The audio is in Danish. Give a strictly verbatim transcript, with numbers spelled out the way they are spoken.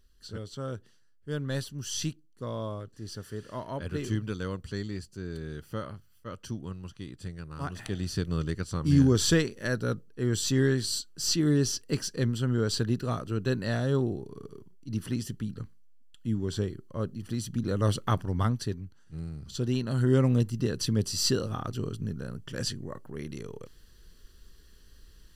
Så, så hører en masse musik, og det er så fedt. Og opleve... Er du typen, der laver en playlist øh, før, før turen måske, tænker, nej, nu skal jeg lige sætte noget lækkert sammen? I her. U S A er der er jo Sirius, Sirius X M, som jo er satellitradio, den er jo i de fleste biler i U S A, og i de fleste biler er der også abonnement til den. Mm. Så det er en at høre nogle af de der tematiserede radioer, sådan et eller andet classic rock radio.